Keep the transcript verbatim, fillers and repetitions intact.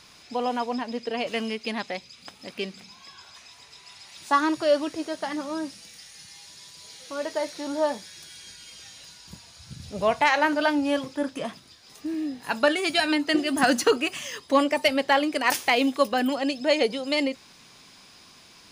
bolon abon hak di terhek dan gikin hape gikin sahan ko egu ठीक ka na oi ode ka chulha गोटा आलान दोलांग nail उतर के अब बली हजू maintain के भावजो के फोन कते मेतालिंग कन आर टाइम को बनु अनिक भाई हजू में